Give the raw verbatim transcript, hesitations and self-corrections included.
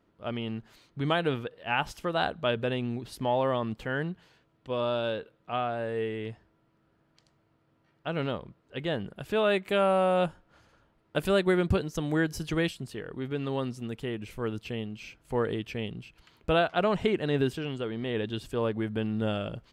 I mean, we might have asked for that by betting smaller on the turn, but I, I don't know. Again, I feel like uh, I feel like we've been put in some weird situations here. We've been the ones in the cage for the change, for a change. But I, I don't hate any of the decisions that we made. I just feel like we've been uh,